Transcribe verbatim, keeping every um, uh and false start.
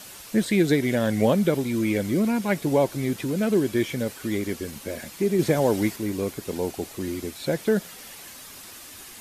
This is eighty-nine point one W E M U, and I'd like to welcome you to another edition of Creative Impact. It is our weekly look at the local creative sector.